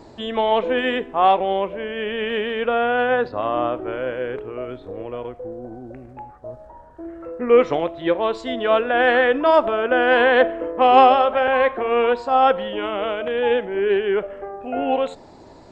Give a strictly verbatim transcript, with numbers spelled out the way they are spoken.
Si manger, arranger, les avettes ont leur couche. Le gentil rossignolet novelet avec sa bien-aimée pour